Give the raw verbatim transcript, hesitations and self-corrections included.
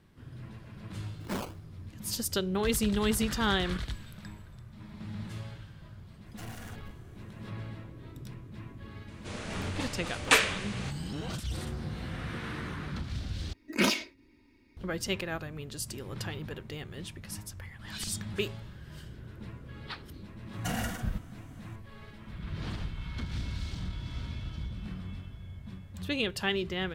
It's just a noisy, noisy time. I'm gonna take out this one. And by take it out, I mean just deal a tiny bit of damage, because it's apparently how it's just gonna be. Speaking of tiny damage,